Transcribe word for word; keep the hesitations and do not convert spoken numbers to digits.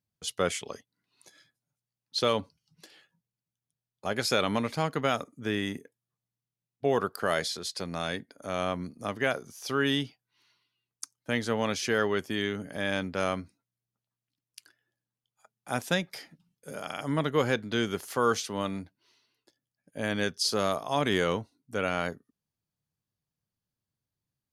especially. So, like I said, I'm going to talk about the border crisis tonight. Um, I've got three things I want to share with you, and um, I think uh, I'm going to go ahead and do the first one, and it's uh, audio that I